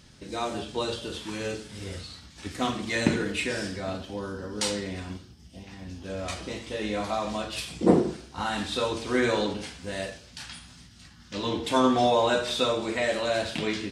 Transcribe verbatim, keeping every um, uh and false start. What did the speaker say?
that God has blessed us with. Yes. To come together and sharing God's Word. I really am. And uh, I can't tell you how much I'm so thrilled that the little turmoil episode we had last week